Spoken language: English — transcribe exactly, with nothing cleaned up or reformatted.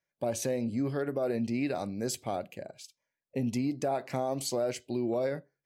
by saying you heard about Indeed on this podcast. Indeed.com slash Blue Wire.